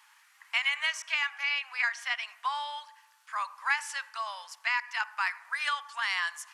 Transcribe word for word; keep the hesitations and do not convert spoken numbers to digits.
And in this campaign, we are setting bold, progressive goals backed up by real plans